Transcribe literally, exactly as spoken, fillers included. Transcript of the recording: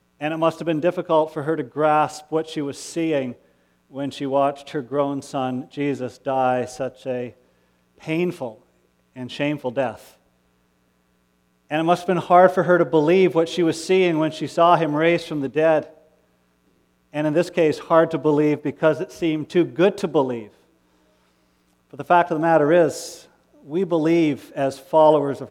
And it must have been difficult for her to grasp what she was seeing when she watched her grown son, Jesus, die such a painful and shameful death. And it must have been hard for her to believe what she was seeing when she saw him raised from the dead. And in this case, hard to believe because it seemed too good to believe. But the fact of the matter is, we believe as followers of